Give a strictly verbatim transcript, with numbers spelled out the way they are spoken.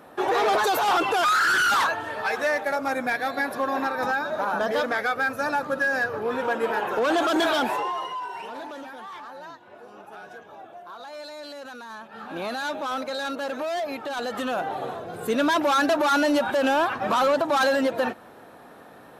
అయితే ఇక్కడ మరి మెగా ఫ్యాన్స్ కూడా ఉన్నారు కదా, మెగా ఫ్యాన్సా లేకపోతే ఓన్లీ బండి ఫ్యాన్స్? ఓన్లీ బండి ఫ్యాన్స్. అలా ఎలా లేదన్న, నేనా పవన్ కళ్యాణ్ తరపు ఇటు అల్లర్జున్. సినిమా బాగుంటే బాగుందని చెప్తాను, బాగోతే బాగలేదని చెప్తాను.